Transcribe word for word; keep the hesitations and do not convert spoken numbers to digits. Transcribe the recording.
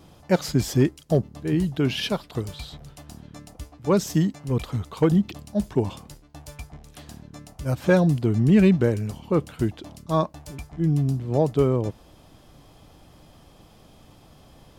R C C en pays de Chartreuse. Voici votre chronique emploi. La ferme de Miribel recrute un ou une vendeur